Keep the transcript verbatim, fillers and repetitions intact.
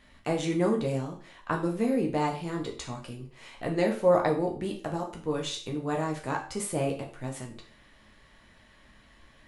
As you know, Dale, I'm a very bad hand at talking, and therefore I won't beat about the bush in what I've got to say at present.